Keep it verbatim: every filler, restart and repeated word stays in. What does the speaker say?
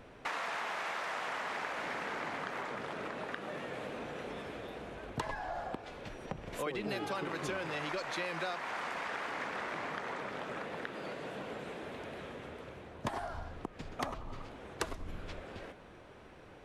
Oh, he didn't have time to return there. He got jammed up.